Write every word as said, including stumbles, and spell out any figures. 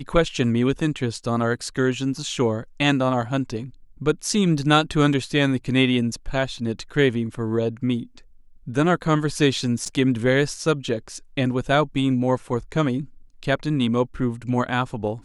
He questioned me with interest on our excursions ashore and on our hunting, but seemed not to understand the Canadian's passionate craving for red meat. Then our conversation skimmed various subjects, and without being more forthcoming, Captain Nemo proved more affable.